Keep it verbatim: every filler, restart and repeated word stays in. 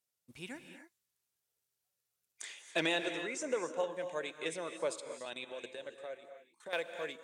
Peter? Amanda, the reason the Republican Party isn't requesting money while the Democratic Party